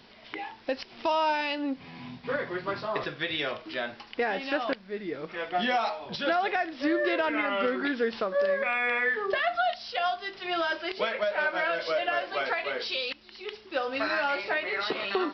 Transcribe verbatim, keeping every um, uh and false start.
Yeah. It's fine. Rick, where's my song? It's a video, Jen. Yeah, it's just a video. Yeah. It's not like I'm zoomed in on your burgers or something. That's what Shell did to me last night. She had a camera out and I was like trying to change. She was filming me while I was trying to change.